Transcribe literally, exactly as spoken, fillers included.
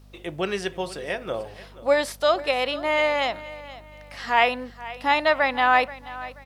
When is it supposed to end though? We're still getting it kind kind of right now. I